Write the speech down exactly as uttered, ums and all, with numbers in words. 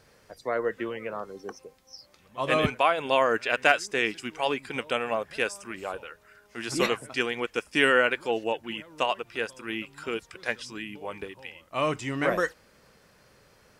That's why we're doing it on Resistance. Although, and by and large, at that stage, we probably couldn't have done it on the P S three either. We were just sort yeah. of dealing with the theoretical, what we thought the P S three could potentially one day be. Oh, do you remember? Right.